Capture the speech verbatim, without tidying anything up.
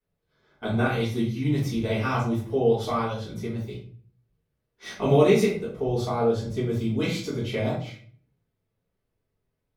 And that is the unity they have with Paul, Silas and Timothy. And what is it that Paul, Silas and Timothy wish to the church?